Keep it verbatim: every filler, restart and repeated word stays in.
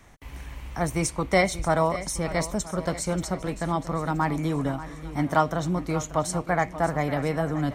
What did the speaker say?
Es discuteix, però, si aquestes proteccions s'apliquen al programari lliure, entre altres motius pel seu caràcter gairebé de donatiu.